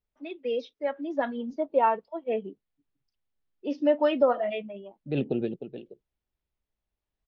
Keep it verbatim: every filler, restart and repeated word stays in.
अपने देश पे, अपनी जमीन से प्यार तो है ही, इसमें कोई दो राय नहीं है। बिल्कुल बिल्कुल बिल्कुल।